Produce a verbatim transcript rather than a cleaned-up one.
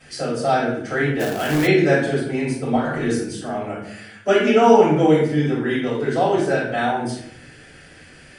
outside of the trade deadline. Maybe that just means the market isn't strong enough. But you know, in going through the rebuild, there's always that balance